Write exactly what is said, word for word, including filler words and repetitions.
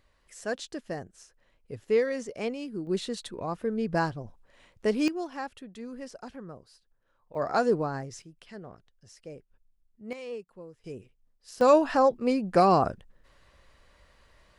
Such defense, if there is any who wishes to offer me battle, that he will have to do his uttermost, or otherwise he cannot escape. Nay, quoth he, so help me God,